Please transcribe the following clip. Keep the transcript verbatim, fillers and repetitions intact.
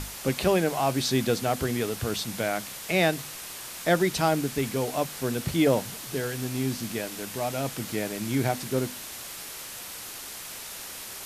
But killing him obviously does not bring the other person back. And every time that they go up for an appeal, they're in the news again. They're brought up again, and you have to go to